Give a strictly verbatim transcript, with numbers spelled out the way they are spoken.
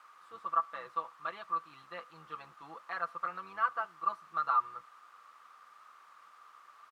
Suo sovrappeso, Maria Clotilde, in gioventù, era soprannominata Grosse Madame.